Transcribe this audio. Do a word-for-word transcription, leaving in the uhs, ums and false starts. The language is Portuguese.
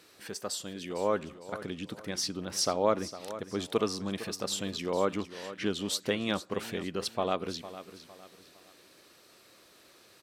manifestações de ódio, acredito que tenha sido nessa ordem, depois de todas as manifestações de ódio, Jesus tenha proferido as palavras de